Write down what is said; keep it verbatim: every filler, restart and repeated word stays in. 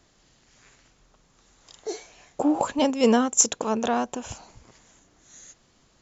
кухня двенадцать квадратов